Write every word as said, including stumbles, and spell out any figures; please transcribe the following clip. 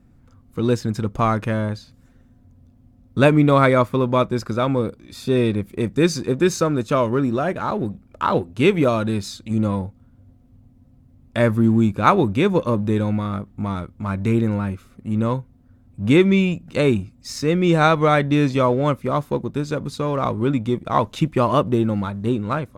for listening to the podcast. Let me know how y'all feel about this, because I'm a shit. If if this if this is something that y'all really like, I will I will give y'all this, you know, every week. I will give an update on my my my dating life, you know. Give me, hey, send me however ideas y'all want. If y'all fuck with this episode, I'll really give, I'll keep y'all updated on my dating life.